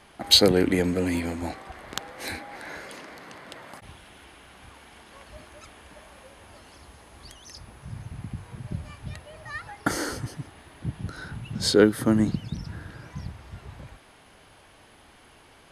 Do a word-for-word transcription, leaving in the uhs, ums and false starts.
Absolutely unbelievable. So funny.